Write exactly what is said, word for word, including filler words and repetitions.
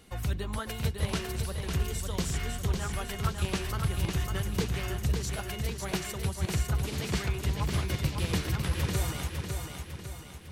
For the money and things, but they need so sweet when I'm running my game. I'm giving nothing but game until it's stuck in their brain. So once it's stuck in their brain, then I'm under the game. I'm in the woman.